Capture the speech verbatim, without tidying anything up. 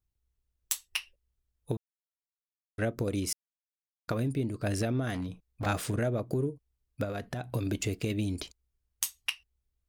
Poliisi kawa empinduka z'amaani bafuura abakuru babata omu bicweka ebindi.